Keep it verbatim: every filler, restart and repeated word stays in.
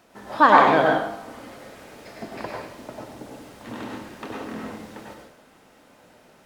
快乐。